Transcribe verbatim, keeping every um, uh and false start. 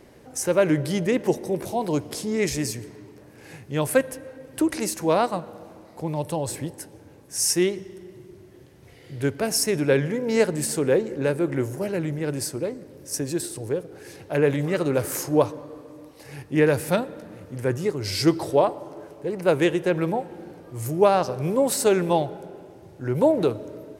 ça va le guider pour comprendre qui est Jésus. Et en fait, toute l'histoire qu'on entend ensuite, c'est de passer de la lumière du soleil, l'aveugle voit la lumière du soleil, ses yeux se sont ouverts, à la lumière de la foi. Et à la fin, il va dire « je crois », il va véritablement voir non seulement le monde,